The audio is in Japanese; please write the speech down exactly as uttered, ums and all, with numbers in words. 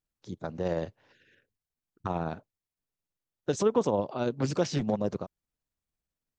聞いたんで、はい。でそれこそ、あ、難しい問題とか